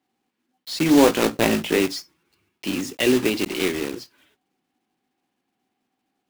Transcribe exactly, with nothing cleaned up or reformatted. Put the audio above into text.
Seawater penetrates these elevated areas